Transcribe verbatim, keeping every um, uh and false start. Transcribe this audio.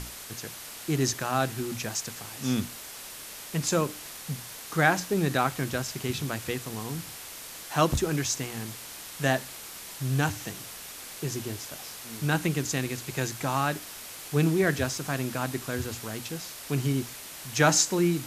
That's right. It is God who justifies. Mm. And so grasping the doctrine of justification by faith alone helps you understand that nothing is against us. Mm. Nothing can stand against, because God, when we are justified and God declares us righteous, when he justly